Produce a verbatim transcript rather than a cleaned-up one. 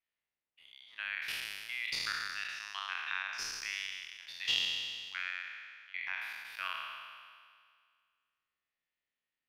you know, use this mind as the position where you have done.